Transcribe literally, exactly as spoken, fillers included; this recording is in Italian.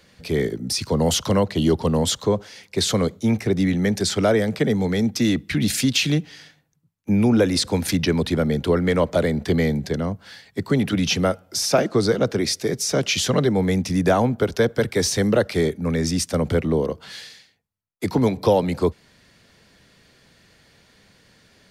che si conoscono, che io conosco, che sono incredibilmente solari anche nei momenti più difficili. Nulla li sconfigge emotivamente, o almeno apparentemente, no? E quindi tu dici, ma sai cos'è la tristezza? Ci sono dei momenti di down per te perché sembra che non esistano per loro. È come un comico.